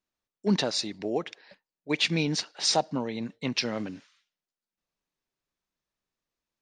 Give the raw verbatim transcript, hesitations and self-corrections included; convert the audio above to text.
Unterseeboot, which means submarine in German.